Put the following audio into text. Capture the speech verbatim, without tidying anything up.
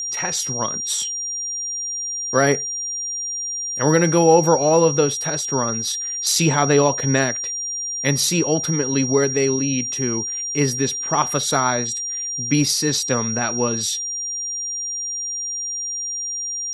test runs, right? And we're going to go over all of those test runs, see how they all connect, and see ultimately where they lead to. Is this prophesized beast system that was